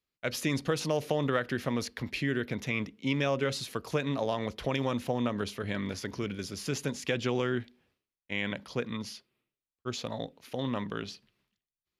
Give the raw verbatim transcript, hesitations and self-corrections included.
Epstein's personal phone directory from his computer contained email addresses for Clinton, along with twenty-one phone numbers for him. This included his assistant, scheduler, and Clinton's personal phone numbers.